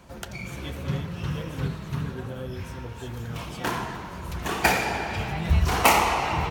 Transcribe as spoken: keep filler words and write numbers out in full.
If they, at the end of the day, it's sort of digging out. So